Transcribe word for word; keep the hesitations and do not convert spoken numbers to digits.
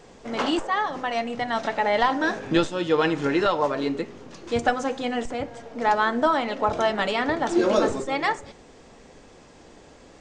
Melissa, Marianita en La Otra Cara del Alma. Yo soy Giovanni Florido, Agua Valiente. Y estamos aquí en el set grabando en el cuarto de Mariana las últimas escenas.